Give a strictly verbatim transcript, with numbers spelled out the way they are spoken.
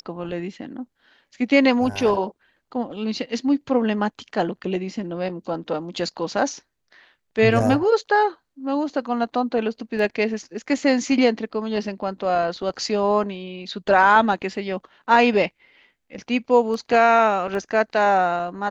como le dicen, ¿no? Es que tiene Ah, mucho, como le dicen, es muy problemática lo que le dicen, ¿no? En cuanto a muchas cosas, pero me ya, gusta, me gusta con la tonta y lo estúpida que es. Es, es que es sencilla, entre comillas, en cuanto a su acción y su trama, qué sé yo. A y B. El tipo busca, rescata,